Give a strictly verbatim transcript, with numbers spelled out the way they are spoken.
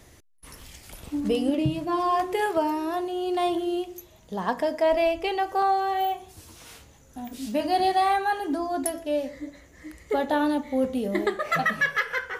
बिगड़ी बात वानी नहीं, लाख करे कि न कोय, बिगड़े रहे मन दूध के, पटाना पोटी हो।